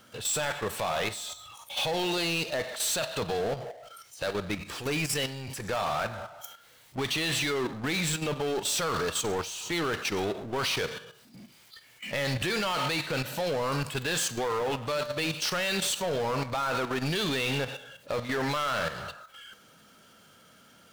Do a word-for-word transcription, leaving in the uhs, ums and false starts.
sacrifice, wholly acceptable, that would be pleasing to God, which is your reasonable service or spiritual worship. And do not be conformed to this world, but be transformed by the renewing of your mind,